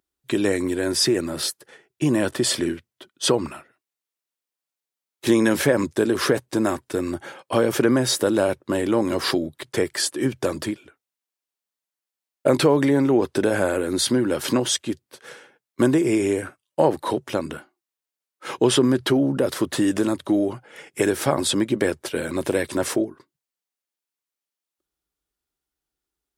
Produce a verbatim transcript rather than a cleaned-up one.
mycket längre än senast innan jag till slut somnar. Kring den femte eller sjätte natten har jag för det mesta lärt mig långa sjok text utantill. Antagligen låter det här en smula fnoskigt, men det är avkopplande. Och som metod att få tiden att gå är det fan så mycket bättre än att räkna får.